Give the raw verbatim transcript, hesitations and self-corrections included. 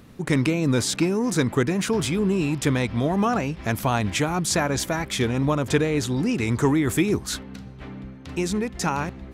You can gain the skills and credentials you need to make more money and find job satisfaction in one of today's leading career fields. Isn't it time